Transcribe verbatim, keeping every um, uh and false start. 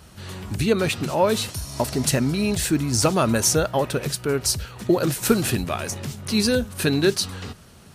Wir möchten euch auf den Termin für die Sommermesse Auto Experts O M fünf hinweisen. Diese findet